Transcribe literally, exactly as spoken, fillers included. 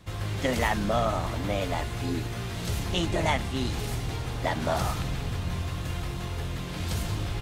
De la mort naît la vie, et de la vie, la mort.